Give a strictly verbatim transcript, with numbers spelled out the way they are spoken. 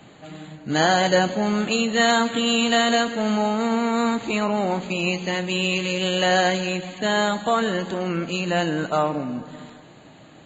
ما لكم إذا قيل لكم انفروا في سبيل الله اثاقلتم إلى الأرض